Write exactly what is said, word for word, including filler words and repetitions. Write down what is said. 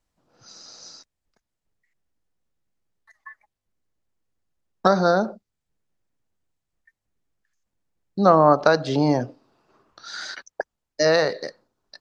Aham. Não, tadinha. É,